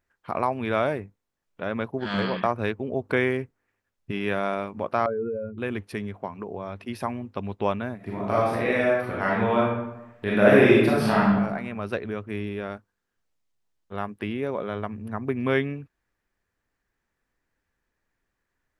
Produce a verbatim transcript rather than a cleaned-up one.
Hạ Long gì đấy. Đấy mấy khu vực đấy bọn À, tao thấy cũng ok. Thì à, bọn tao lên lịch trình khoảng độ à, thi xong tầm một tuần ấy thì bọn tao sẽ khởi hành luôn. Đến đấy thì chắc chắn là anh em mà dậy được thì à, làm tí gọi là làm ngắm bình minh.